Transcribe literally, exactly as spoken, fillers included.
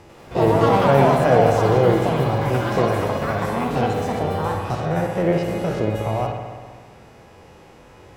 働いてる人たちの側